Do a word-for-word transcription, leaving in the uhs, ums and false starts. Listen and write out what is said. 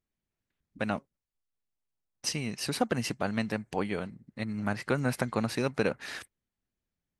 Bueno, sí, se usa principalmente en pollo. En, en mariscos no es tan conocido, pero